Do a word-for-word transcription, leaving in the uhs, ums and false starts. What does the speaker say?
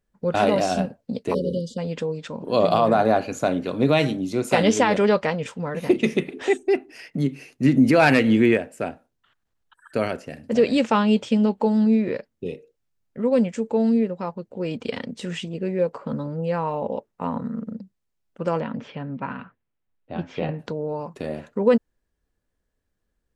我知道是哎呀，对，澳大利亚算一周一周，我对对对，澳大利亚是算一周，没关系，你就感觉下一周算一个月。就要赶你出门的感觉。你你你就按照一个月算多少钱那就一大概？房一厅的公寓，对，如果你住公寓的话会贵一点，就是一个月可能要嗯不到两千吧，一千两千，多。对。如果